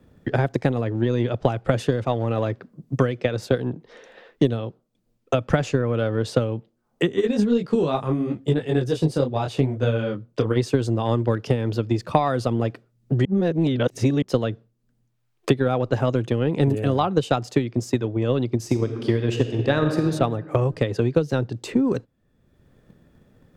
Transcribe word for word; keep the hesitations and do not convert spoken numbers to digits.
I have to kind of like really apply pressure if I want to like break at a certain, you know, uh, pressure or whatever. So it, it is really cool. I'm in, in addition to watching the the racers and the onboard cams of these cars, I'm like, you know, to like figure out what the hell they're doing. And yeah. in a lot of the shots too, you can see the wheel and you can see what gear they're shifting down to. So I'm like, oh, okay, so he goes down to two.